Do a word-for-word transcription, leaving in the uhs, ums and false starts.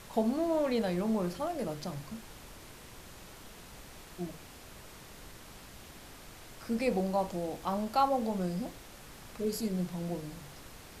건물이나 이런 걸 사는 게 낫지 않을까? 어. 그게 뭔가 더 안 까먹으면서 볼 수 있는 방법인 것 같아.